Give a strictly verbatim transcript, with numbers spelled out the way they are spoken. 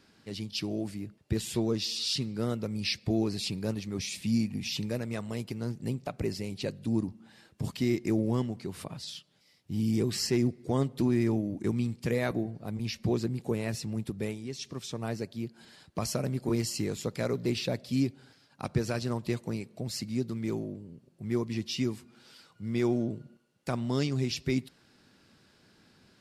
A gente ouve pessoas xingando a minha esposa, xingando os meus filhos, xingando a minha mãe que não, nem está presente. É duro, porque eu amo o que eu faço. E eu sei o quanto eu, eu me entrego. A minha esposa me conhece muito bem. E esses profissionais aqui passaram a me conhecer. Eu só quero deixar aqui, apesar de não ter conseguido o meu, o meu objetivo, o meu tamanho respeito